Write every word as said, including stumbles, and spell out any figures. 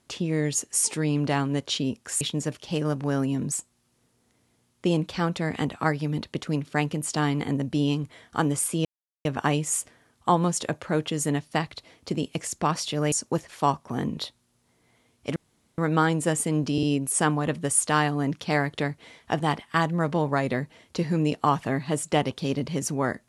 Tears stream down the cheeks of Caleb Williams. The encounter and argument between Frankenstein and the being on the sea of ice almost approaches in effect to the expostulates with Falkland. It reminds us indeed somewhat of the style and character of that admirable writer to whom the author has dedicated his work.